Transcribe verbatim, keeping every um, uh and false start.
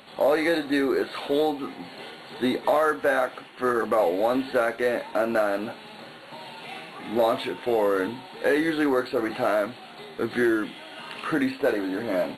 all you got to do is hold the R back for about one second and then launch it forward. It usually works every time if you're pretty steady with your hand.